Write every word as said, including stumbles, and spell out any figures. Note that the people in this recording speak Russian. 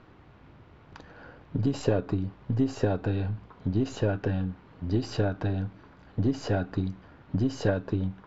Десятый, десятая, десятая, десятая, десятый, десятый.